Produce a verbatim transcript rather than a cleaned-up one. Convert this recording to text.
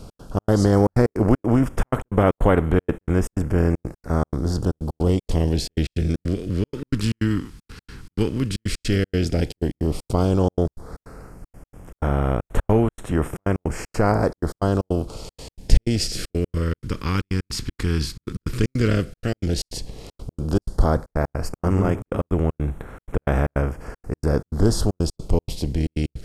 All right, man. Well, hey, we, we've talked about quite a bit, and this has been um, this has been a great conversation. What, what would you what would you share as like your, your final uh, toast, your final shot, your final taste for the audience? Because the thing that I've promised with this podcast, unlike the other one that I have, is that this one is supposed to be